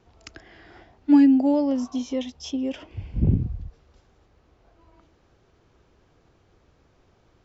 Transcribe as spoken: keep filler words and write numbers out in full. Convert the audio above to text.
мой голос дезертир